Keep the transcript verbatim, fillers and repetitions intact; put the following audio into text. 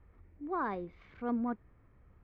Why, from what